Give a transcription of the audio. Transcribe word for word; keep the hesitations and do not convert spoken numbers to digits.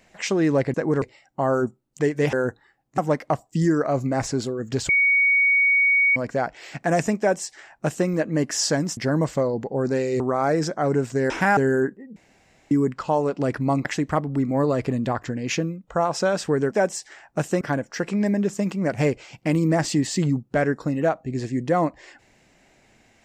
actually like that would are they they have like a fear of messes or of disorder like that. And I think that's a thing that makes sense. Germaphobe, or they rise out of their their you would call it like monk, actually probably more like an indoctrination process where they're, that's a thing kind of tricking them into thinking that, hey, any mess you see, you better clean it up, because if you don't,